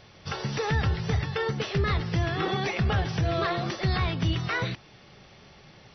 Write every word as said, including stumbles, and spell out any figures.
Cuk, cuk, tu bik masuk. Tu bik masuk. Masuk lagi ah.